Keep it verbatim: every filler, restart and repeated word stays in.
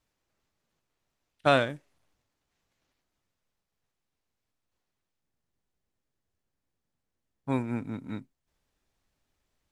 はい。うんうんうんうん。